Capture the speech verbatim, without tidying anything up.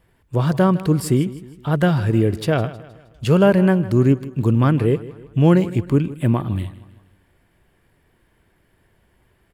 ᱣᱟᱦᱫᱟᱢ ᱛᱩᱞᱥᱤ ᱟᱫᱟ ᱦᱟᱹᱲᱭᱟᱹᱨ ᱪᱟ ᱡᱷᱚᱞᱟ ᱨᱮᱱᱟᱜ ᱫᱩᱨᱤᱵᱽ ᱜᱩᱱᱢᱟᱱ ᱨᱮ ᱢᱚᱲᱮ ᱤᱯᱤᱞ ᱮᱢᱟᱜ ᱢᱮ ᱾